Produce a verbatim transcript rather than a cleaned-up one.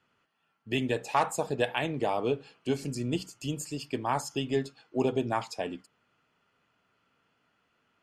Wegen der Tatsache der Eingabe dürfen sie nicht dienstlich gemaßregelt oder benachteiligt werden.